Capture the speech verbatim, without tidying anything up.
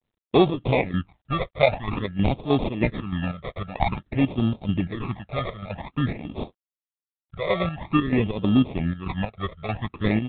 Over time, this process of natural selection led to the adaptation and diversification of species. Darwin's theory of evolution is not just basic claim